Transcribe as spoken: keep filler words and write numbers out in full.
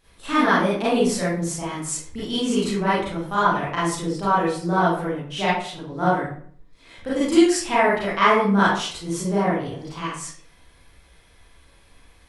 cannot in any circumstance be easy to write to a father as to his daughter's love for an objectionable lover, but the Duke's character added much to the severity of the task.